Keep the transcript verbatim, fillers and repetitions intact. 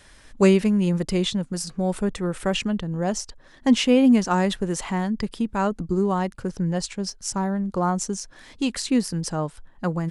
Waving the invitation of Missus Morford to refreshment and rest, and shading his eyes with his hand to keep out the blue-eyed Clytemnestra's siren glances, he excused himself and went